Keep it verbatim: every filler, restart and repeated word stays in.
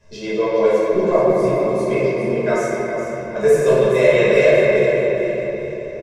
de propósito muito abusivo dos meios de comunicação. A decisão do T R E deve